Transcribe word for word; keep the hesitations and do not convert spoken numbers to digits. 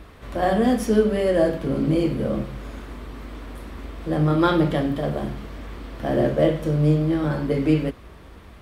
Para subir a tu nido, la mamá me cantaba, para ver tu niño donde vive.